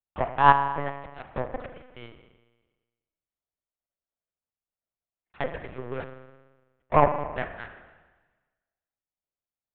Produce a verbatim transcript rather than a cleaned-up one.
แต่การใครจะไปรู้ล่ะก็แบบ